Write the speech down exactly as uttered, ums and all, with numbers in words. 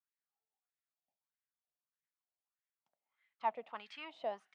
Chapter twenty-two shows